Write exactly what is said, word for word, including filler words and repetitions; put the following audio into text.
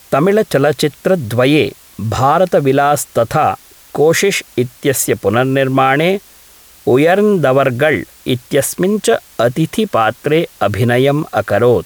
तमिळचलच्चित्रद्वये भारतविलास् तथा कोशिश् इत्यस्य पुनर्निर्माणे उयर्न्दवर्गळ् इत्यस्मिन् च अतिथिपात्रे अभिनयम् अकरोत्।